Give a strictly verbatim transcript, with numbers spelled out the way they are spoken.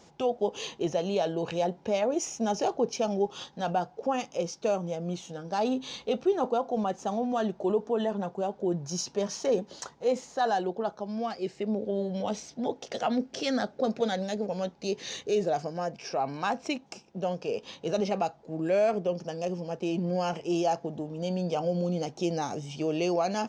kitoko ezali ya L'Oréal Paris nazoya kotiango na ba coin Esther ya misu na ngai et puis nakoya ko matsango moi likolo polaire nakoya ko disperser et ça la lokola comme moi effet moko moi smoke kaka moke na coin pona ngaki vraiment te ezala vraiment dramatique donc eza déjà ba couleur donc na ngaki vraiment te noir et ya ko dominer mingi yango moni na kena violet wana